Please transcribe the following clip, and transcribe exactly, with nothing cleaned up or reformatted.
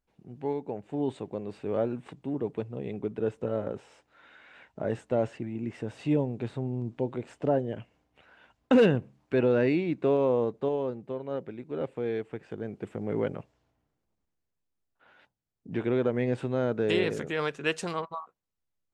un poco confuso cuando se va al futuro, pues, ¿no? Y encuentra estas, a esta civilización que es un poco extraña. Pero de ahí todo, todo en torno a la película fue, fue excelente, fue muy bueno. Yo creo que también es una Sí, de... efectivamente. De hecho, no, no.